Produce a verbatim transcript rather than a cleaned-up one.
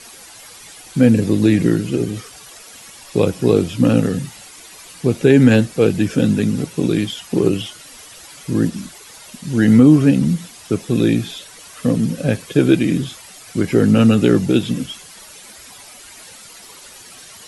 many of the leaders of Black Lives Matter. What they meant by defending the police was re- removing the police from activities which are none of their business.